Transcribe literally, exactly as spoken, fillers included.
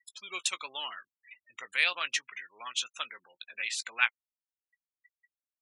Pluto took alarm and prevailed on Jupiter to launch a thunderbolt at Aesculapius.